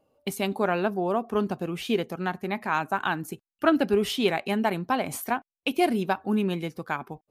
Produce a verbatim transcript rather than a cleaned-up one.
e sei ancora al lavoro, pronta per uscire e tornartene a casa, anzi, pronta per uscire e andare in palestra, e ti arriva un'email del tuo capo.